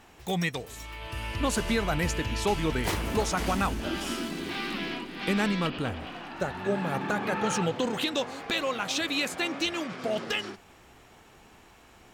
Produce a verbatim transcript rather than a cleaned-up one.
Come dos. No se pierdan este episodio de Los Aquanautas. En Animal Planet, Tacoma ataca con su motor rugiendo, pero la Chevy Stang tiene un potente